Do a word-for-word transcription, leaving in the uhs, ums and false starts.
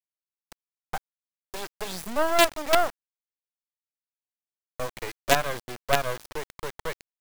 There's nowhere I can go. Okay, banners, these banners, quick, quick, quick.